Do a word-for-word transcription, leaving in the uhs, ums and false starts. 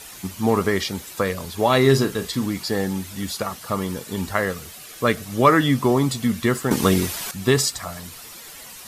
motivation fails? Why is it that two weeks in you stop coming entirely? Like, what are you going to do differently this time